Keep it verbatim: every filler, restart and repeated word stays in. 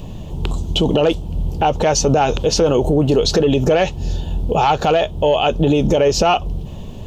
tuug dhalay aabkaas hadaa isagana uu kugu jiro iska delete garee waxa kale oo aad delete gareysaa